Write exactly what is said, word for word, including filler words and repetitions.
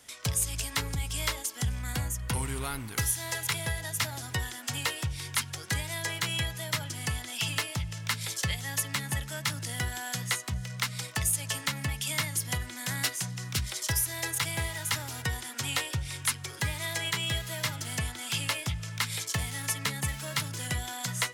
Ya sé que no me quieres ver más. Oriolanders. Tú sabes que eras todo para mí. Si pudiera vivir yo te volvería a elegir. Pero si me acerco tú te vas. Ya sé que no me quieres ver más. Tú sabes que eras todo para mí. Si pudiera vivir yo te volvería a elegir. Pero si me acerco tú te vas.